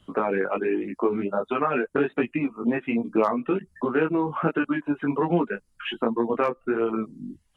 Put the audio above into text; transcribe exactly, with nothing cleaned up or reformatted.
ale economiei naționale, respectiv nefiind granturi, guvernul a trebuit să se împrumute și s-a împrumutat